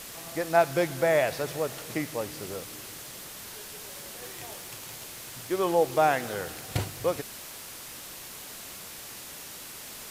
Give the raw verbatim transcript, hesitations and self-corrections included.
getting that big bass. That's what Keith likes to do. Give it a little bang there. Look at